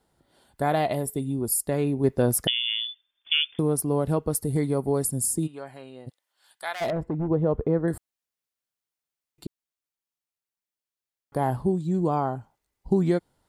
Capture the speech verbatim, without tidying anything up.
God, I ask that you would stay with us. God, to us, Lord, help us to hear your voice and see your hand. God, I ask that you would help every God, who you are, who you're